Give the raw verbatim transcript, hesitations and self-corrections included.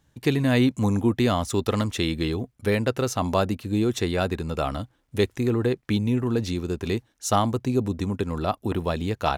ക്കലിനായി മുൻകൂട്ടി ആസൂത്രണം ചെയ്യുകയോ വേണ്ടത്ര സമ്പാദിക്കുകയോ ചെയ്യാതിരുന്നതാണ് വ്യക്തികളുടെ പിന്നീടുള്ള ജീവിതത്തിലെ സാമ്പത്തിക ബുദ്ധിമുട്ടിനുള്ള ഒരു വലിയ കാരണം.